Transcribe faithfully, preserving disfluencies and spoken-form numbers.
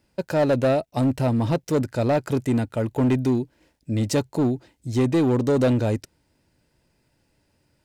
ಕಾಲದ ಅಂಥ ಮಹತ್ವದ ಕಲಾಕೃತಿನ ಕಳ್ಕೊಂಡಿದ್ದು ನಿಜಕ್ಕೂ ಎದೆ ಒಡ್ದೋದಂಗಾಯ್ತು.